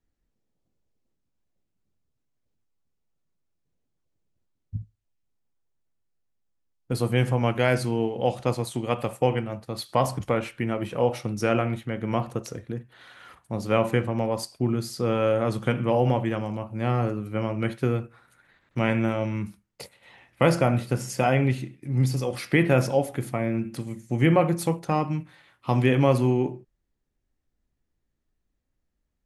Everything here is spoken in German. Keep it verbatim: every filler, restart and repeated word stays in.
Ist auf jeden Fall mal geil, so auch das, was du gerade davor genannt hast. Basketball spielen habe ich auch schon sehr lange nicht mehr gemacht, tatsächlich. Und es wäre auf jeden Fall mal was Cooles. Äh, also könnten wir auch mal wieder mal machen, ja. Also wenn man möchte, ich meine, ähm, ich weiß gar nicht, das ist ja eigentlich, mir ist das auch später erst aufgefallen. So, wo wir mal gezockt haben, haben wir immer so